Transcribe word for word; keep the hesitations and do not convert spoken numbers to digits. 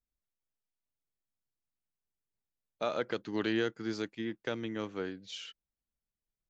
A, a categoria que diz aqui Coming of Age.